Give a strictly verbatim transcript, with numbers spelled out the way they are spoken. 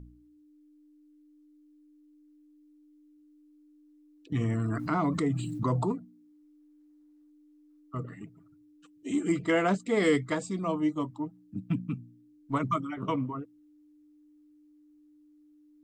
Eh, ah, ok. ¿Goku? Ok. ¿Y, y creerás que casi no vi Goku? Bueno, Dragon Ball.